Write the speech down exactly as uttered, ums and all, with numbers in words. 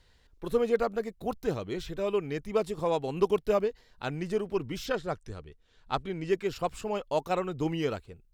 প্রথমে যেটা আপনাকে করতে হবে সেটা হল নেতিবাচক হওয়া বন্ধ করতে হবে আর নিজের উপর বিশ্বাস রাখতে হবে। আপনি নিজেকে সবসময় অকারণে দমিয়ে রাখেন।